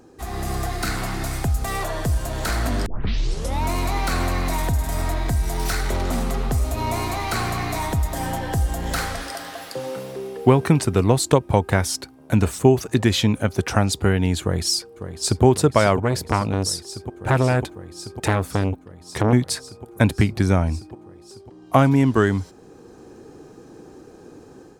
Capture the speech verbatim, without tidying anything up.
Welcome to the Lost Stop podcast and the fourth edition of the Trans-Pyrenees race, supported by our race partners, Pedaled, Telfin, Komoot and Peak Design. I'm Ian Broom.